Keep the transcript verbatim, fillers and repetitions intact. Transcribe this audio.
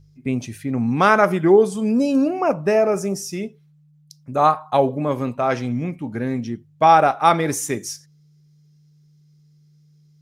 pente fino maravilhoso, nenhuma delas em si dá alguma vantagem muito grande para a Mercedes.